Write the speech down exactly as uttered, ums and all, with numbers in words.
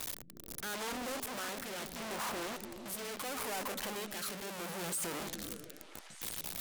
আনন্দত মাক ৰাতি নুশুই জীয়েকৰ শোৱা কোঠালিৰ কাষতে বহি আছিল।